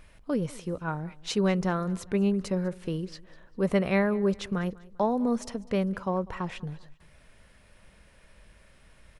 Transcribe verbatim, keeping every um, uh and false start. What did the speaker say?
"Oh, yes, you are," she went on, springing to her feet with an air which might almost have been called passionate.